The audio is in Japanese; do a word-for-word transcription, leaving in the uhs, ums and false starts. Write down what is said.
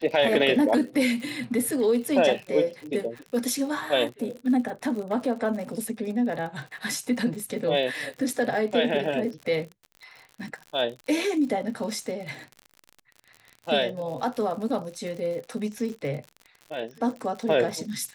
早くないですか？早くなくって、で、すぐ追いついちゃっはい、追いて、で、ついた。私がわーっはい。て、なんか多分わけわかんないこと叫びながら走ってたんですけど、はい。そしたら相手はいが振りはいはい。返って、なんか、はい。えーみたいな顔して、で、はい。もう、あとは無我夢中で飛びついて、はい。バッグは取りはい。返しました。